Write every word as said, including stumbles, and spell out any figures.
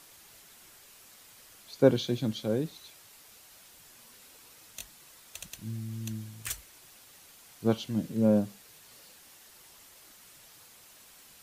cztery sześćdziesiąt sześć. Hmm. Zobaczmy ile...